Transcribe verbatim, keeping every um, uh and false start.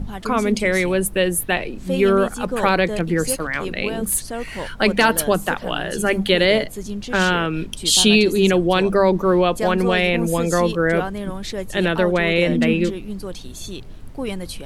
commentary was this, that you're a product of your surroundings. Like, that's what that was. I get it. Um, she, you know, one girl grew up one way and one girl grew up another way, and they